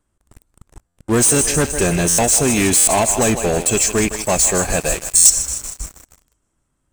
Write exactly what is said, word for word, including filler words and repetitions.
Rizatriptan is also used off-label to treat cluster headaches.